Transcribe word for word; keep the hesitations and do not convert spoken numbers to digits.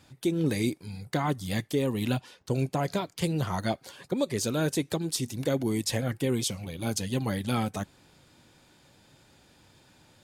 經理吳嘉儀啊 Gary 啦，同大家傾下噶。咁啊，其實咧，即係今次點解會請阿 Gary 上嚟咧，就係因為啦，大